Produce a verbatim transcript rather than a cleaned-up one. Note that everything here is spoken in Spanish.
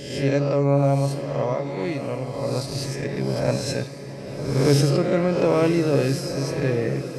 Y vamos al trabajo y no a lo mejor las cosas que te gustan hacer. Pues es totalmente válido, es este